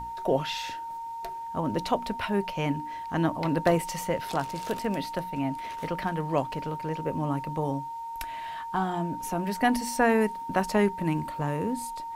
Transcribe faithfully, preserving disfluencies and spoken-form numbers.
squash. I want the top to poke in and I want the base to sit flat. If you put too much stuffing in, it'll kind of rock, it'll look a little bit more like a ball. Um, so I'm just going to sew that opening closed.